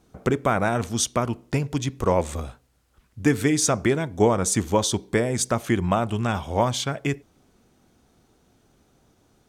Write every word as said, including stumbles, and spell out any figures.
preparar-vos para o tempo de prova. Deveis saber agora se vosso pé está firmado na rocha eterna.